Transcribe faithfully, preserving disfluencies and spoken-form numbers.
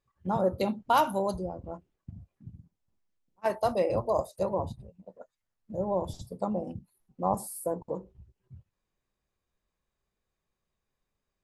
Não, eu tenho pavor de água. Ah, eu também, eu gosto, eu gosto. Eu gosto também. Nossa,